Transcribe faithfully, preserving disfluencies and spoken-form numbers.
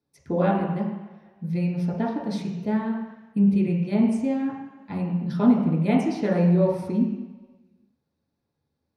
סיפורי אגדה, והיא מפתחת את השיטה אינטליגנציה, נכון, אינטליגנציה של היופי,